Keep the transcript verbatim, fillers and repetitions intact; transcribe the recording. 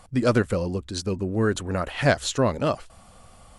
The other fellow looked as though the words were not half strong enough.